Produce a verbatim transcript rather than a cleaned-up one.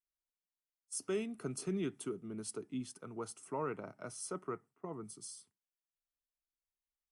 Spain continued to administer East and West Florida as separate provinces.